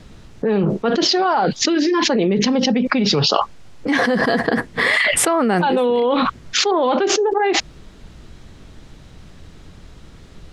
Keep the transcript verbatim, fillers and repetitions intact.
うん、私は通じなさにめちゃめちゃびっくりしました。そうなんですね。あのそう私の場合